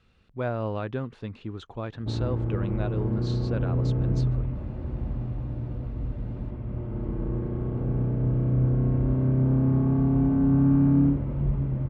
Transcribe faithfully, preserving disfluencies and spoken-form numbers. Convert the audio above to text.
"Well, I don't think he was quite himself during that illness," said Alice pensively.